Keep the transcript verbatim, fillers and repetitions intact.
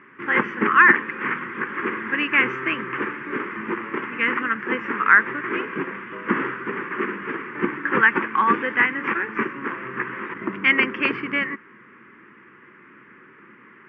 play some Ark. What do you guys think? You guys want to play some Ark with me? Collect all the dinosaurs? And in case you didn't